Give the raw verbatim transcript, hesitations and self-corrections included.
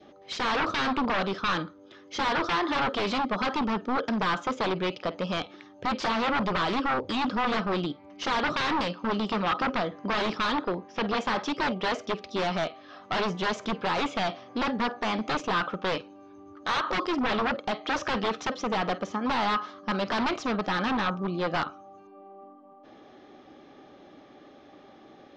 Shahrukh Khan to Gauri Khan. Shahrukh Khan her occasion बहुत ही भरपूर अंदाज से सेलिब्रेट करते हैं, फिर चाहे वो दिवाली हो, ईद हो या होली। शाहरुख खान ने होली के मौके पर गौरी खान को सब्यासाची का एक ड्रेस गिफ्ट किया है और इस ड्रेस की प्राइस है लगभग पैंतीस लाख रुपए। आपको किस बॉलीवुड एक्ट्रेस का गिफ्ट सबसे ज्यादा पसंद आया, हमें कमेंट्स में बताना ना भूलिएगा।